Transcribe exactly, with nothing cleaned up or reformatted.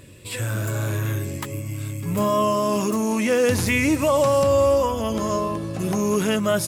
کردی ماه روی زیبا روح مست